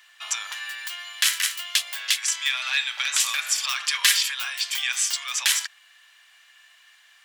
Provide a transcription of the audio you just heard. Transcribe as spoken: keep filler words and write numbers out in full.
Ging's mir alleine besser? Jetzt fragt ihr euch vielleicht, wie hast du das ausgemacht?